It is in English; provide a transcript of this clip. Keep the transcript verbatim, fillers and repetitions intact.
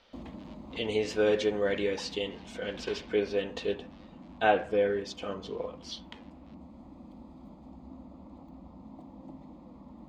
In his Virgin Radio stint, Francis presented at various time slots.